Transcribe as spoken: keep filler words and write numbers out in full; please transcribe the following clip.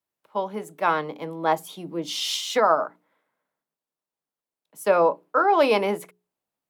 pull his gun unless he was sure. So early in his